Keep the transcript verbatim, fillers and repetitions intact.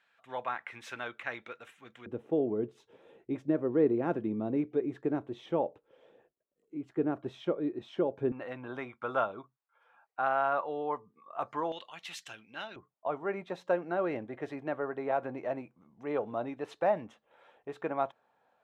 Rob Atkinson, okay, but the, with, with the forwards, he's never really had any money, but he's going to have to shop. He's going to have to shop, shop in, in the league below uh, or abroad. I just don't know. I really just don't know, Ian, because he's never really had any, any real money to spend. It's going to have to